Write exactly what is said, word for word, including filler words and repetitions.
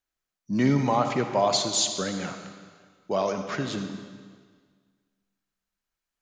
New mafia bosses sprang up, while imprisoned